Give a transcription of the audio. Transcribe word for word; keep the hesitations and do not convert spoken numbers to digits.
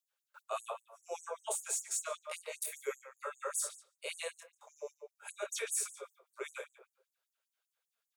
uh, who are mostly six, seven, eight figure earners and who haven't yet really